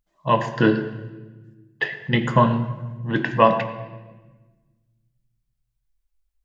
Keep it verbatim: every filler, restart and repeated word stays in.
of the Technikon Witwath.